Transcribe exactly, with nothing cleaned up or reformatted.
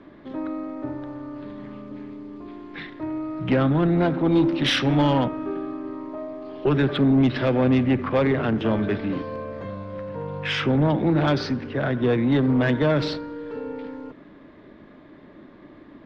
گمان نکنید که شما خودتون میتوانید یک کاری انجام بدید. شما اون هستید که اگر یه مگس